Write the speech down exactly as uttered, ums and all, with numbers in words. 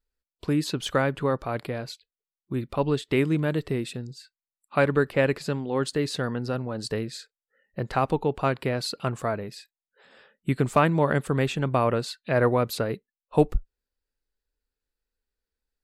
Please subscribe to our podcast. We publish daily meditations, Heidelberg Catechism Lord's Day sermons on Wednesdays, and topical podcasts on Fridays. You can find more information about us at our website, hope